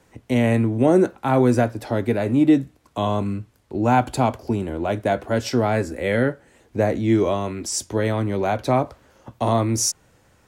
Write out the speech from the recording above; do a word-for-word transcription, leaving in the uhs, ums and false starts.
And when I was at the Target, I needed um laptop cleaner, like that pressurized air that you um spray on your laptop. Um,